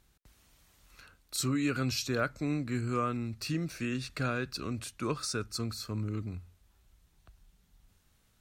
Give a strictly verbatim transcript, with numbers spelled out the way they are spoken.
Zu ihren Stärken gehören Teamfähigkeit und Durchsetzungsvermögen.